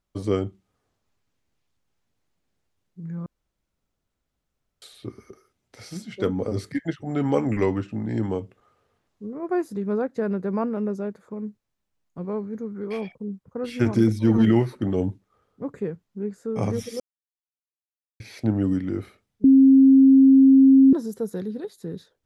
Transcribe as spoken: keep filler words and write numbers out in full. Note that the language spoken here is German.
sein. Ja. Das, äh, das ist nicht der Mann. Es geht nicht um den Mann, glaube ich, um den Ehemann. Ja, weiß ich nicht. Man sagt ja, ne, der Mann an der Seite von. Aber wie du, ja, kann, kann das Ich nicht hätte machen. jetzt Jogi Löw genommen. Okay, legst du Ach, dir- ich nehme Jogi Löw. Das ist tatsächlich richtig.